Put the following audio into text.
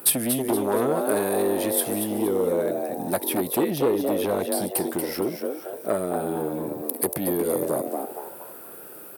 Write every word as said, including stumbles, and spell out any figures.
suivi de moins, euh, j'ai suivi euh, l'actualité, j'ai déjà acquis quelques jeux, euh, et puis euh, voilà.